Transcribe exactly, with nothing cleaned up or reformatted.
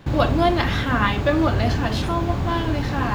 ปวดเมื่อยน่ะหายไปหมดเลยค่ะชอบมากๆเลยค่ะ